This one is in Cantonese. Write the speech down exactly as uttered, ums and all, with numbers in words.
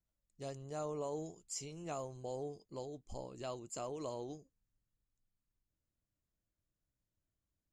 人又老，錢又冇，老婆又走佬